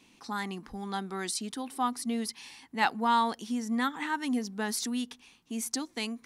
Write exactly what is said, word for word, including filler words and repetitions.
declining poll numbers. He told Fox News that while he's not having his best week, he still thinks